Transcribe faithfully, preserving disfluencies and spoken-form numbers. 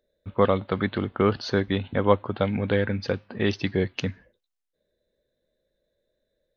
korraldada piduliku õhtusöögi ja pakkuda modernset Eesti kööki.